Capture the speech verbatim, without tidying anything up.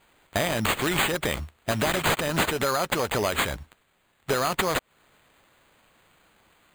and free shipping, and that extends to their outdoor collection. Their outdoor